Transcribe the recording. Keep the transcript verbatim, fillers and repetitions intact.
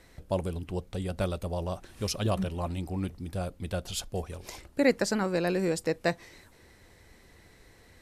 palveluntuottajia tällä tavalla, jos ajatellaan niin kuin nyt, mitä, mitä tässä pohjalla on. Piritta sanoi vielä lyhyesti, että